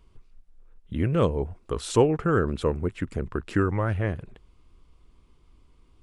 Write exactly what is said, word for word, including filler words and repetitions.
You know the sole terms on which you can procure my hand.